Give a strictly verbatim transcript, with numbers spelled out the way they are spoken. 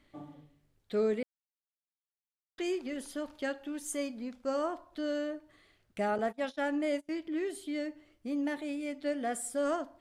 Tolérer sortir tous ces du porte, car la Vierge jamais vu de l'usieux, une mariée de la sorte.